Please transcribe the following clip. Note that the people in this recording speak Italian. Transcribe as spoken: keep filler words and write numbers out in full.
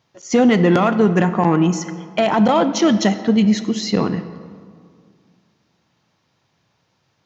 L'azione dell'Ordo Draconis è ad oggi oggetto di discussione.